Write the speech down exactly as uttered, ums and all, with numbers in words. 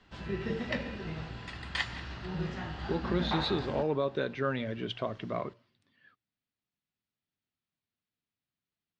Well, Chris, this is all about that journey I just talked about.